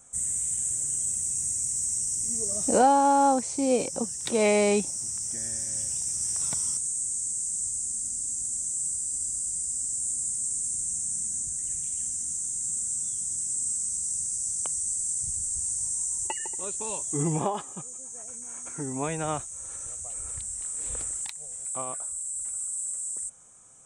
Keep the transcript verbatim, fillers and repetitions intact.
うわー、惜しい。オッケー。うまっ。うまいな。あ。